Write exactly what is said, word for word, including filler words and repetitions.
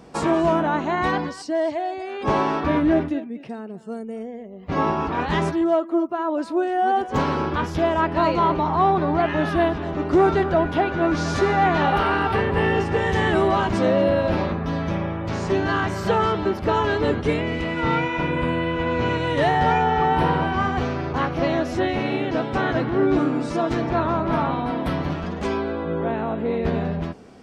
So what I had to say, they looked at me kind of funny. Asked me what group I was with. I said I come on my own to represent the group that don't take no shit. I've been listening and watching. Seems like something's calling again. Yeah, I can't seem to find a groove. Something's gone wrong around here.